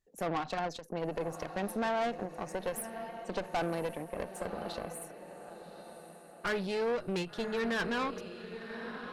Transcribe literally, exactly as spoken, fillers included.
So matcha has just made the biggest difference in my life, and it's also just such a fun way to drink it. It's so delicious. Are you making your nut milk?